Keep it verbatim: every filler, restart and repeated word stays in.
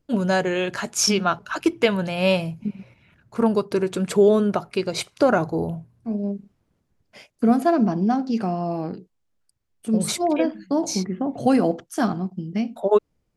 문화를 같이 음, 막 하기 때문에 음. 그런 것들을 좀 조언받기가 쉽더라고. 어, 그런 사람 만나기가 좀 어, 쉽지는 수월했어, 않지. 거기서? 거의 없지 않아, 근데?